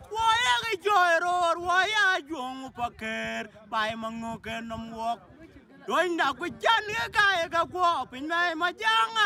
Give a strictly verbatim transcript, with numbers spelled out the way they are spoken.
Waya ga joyror waya jongu paker bai mangoken nom wok. Doin da ku jan ga ga ko pin mai majang